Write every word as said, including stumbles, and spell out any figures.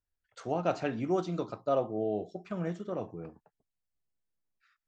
조화가 잘 이루어진 것 같다라고 호평을 해 주더라고요.